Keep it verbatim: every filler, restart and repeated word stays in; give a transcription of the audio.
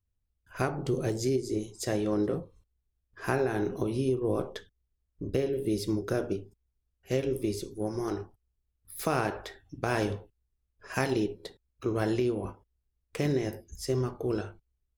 Abdul Aziz Chayondo, Harlan Oyiot, Belvis Mugabe, Elvis Womono, Fad Bayo, Khalid Lwaliwa, Kenneth Semakula,